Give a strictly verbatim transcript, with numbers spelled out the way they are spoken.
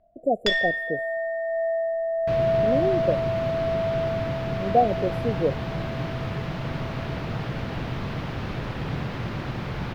Cât ați urcat sus? Înainte? Da, pe sigur.